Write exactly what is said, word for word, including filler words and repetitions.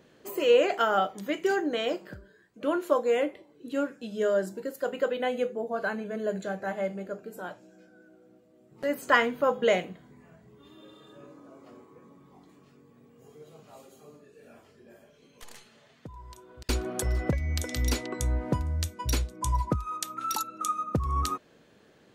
Say uh, with your neck, don't forget your ears because कभी कभी ना ये बहुत uneven लग जाता है मेकअप के साथ. So it's time for blend.